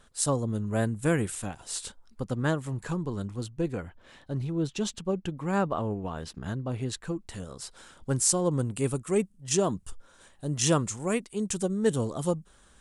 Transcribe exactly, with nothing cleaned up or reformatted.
Solomon ran very fast, but the man from Cumberland was bigger, and he was just about to grab our wise man by his coat-tails when Solomon gave a great jump and jumped right into the middle of a